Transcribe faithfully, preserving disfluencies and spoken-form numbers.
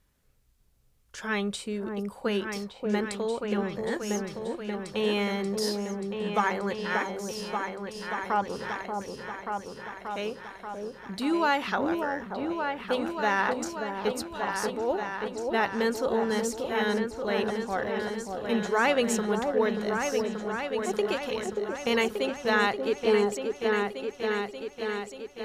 trying to trying, equate trying to, mental trying illness to, mental, mental, and, and, and violent acts, violent problematic. Okay? Do I, however, do I think that it's possible that mental illness can play a part in driving someone toward this? I think it can, and I think that it is.